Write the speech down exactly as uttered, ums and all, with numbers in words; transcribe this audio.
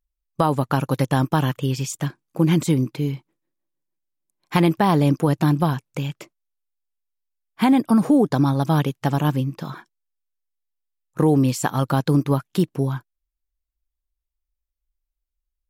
Vauva karkotetaan paratiisista, kun hän syntyy. Hänen päälleen puetaan vaatteet. Hänen on huutamalla vaadittava ravintoa. Ruumiissa alkaa tuntua kipua.